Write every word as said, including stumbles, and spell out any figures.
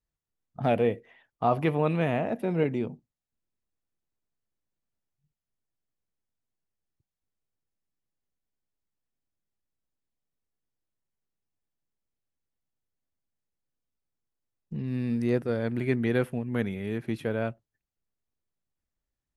अरे, आपके फोन में है एफएम रेडियो? हम्म ये तो है, लेकिन मेरे फोन में नहीं है ये फीचर यार।